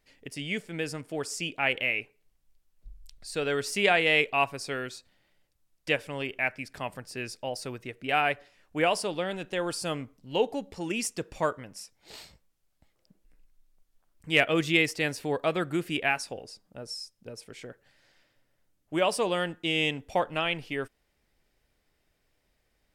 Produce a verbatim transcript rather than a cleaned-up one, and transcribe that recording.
It's a euphemism for C I A. So there were C I A officers definitely at these conferences, also with the F B I. We also learned that there were some local police departments. Yeah, O G A stands for Other Goofy Assholes. That's that's for sure. We also learned in part nine here,